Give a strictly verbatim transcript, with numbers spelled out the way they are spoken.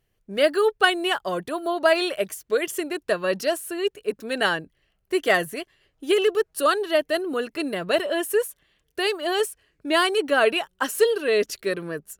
مےٚ گوٚو پنٛنہ آٹوموبائل ایکسپرٹ سٕنٛد توجہ سۭتۍ اطمینان تکیاز ییٚلہ بہٕ ژۄن ریتن ملکہٕ نیبر ٲسٕس تٔمۍ ٲس میٛانہ گاڑِ اصل رٲچھ کٔرمٕژ۔